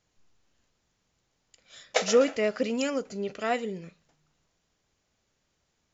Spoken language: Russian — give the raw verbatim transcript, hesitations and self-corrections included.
джой ты охренел это неправильно